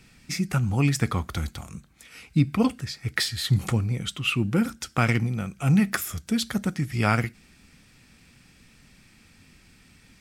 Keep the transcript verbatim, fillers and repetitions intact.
Ήταν μόλις δεκαοκτώ ετών. Οι πρώτες έξι συμφωνίες του Σούμπερτ παρέμειναν ανέκδοτες κατά τη διάρκεια